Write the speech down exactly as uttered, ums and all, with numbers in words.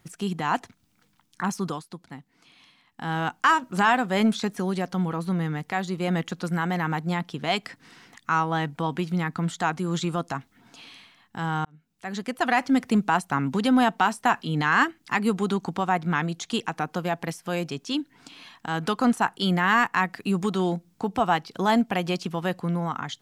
štatistických dát a sú dostupné. A zároveň všetci ľudia tomu rozumieme. Každý vieme, čo to znamená mať nejaký vek alebo byť v nejakom štádiu života. Takže keď sa vrátime k tým pastám, bude moja pasta iná, ak ju budú kupovať mamičky a tatovia pre svoje deti. Dokonca iná, ak ju budú kupovať len pre deti vo veku nula až